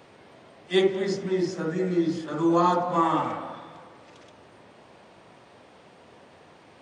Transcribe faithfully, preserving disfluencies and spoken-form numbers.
એકવીસમી સદીની શરૂઆતમાં